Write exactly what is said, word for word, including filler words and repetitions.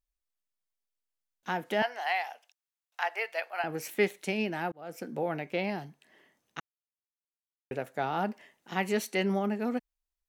I've done that. I did that when I was fifteen. I wasn't born again. I was of God. I just didn't want to go to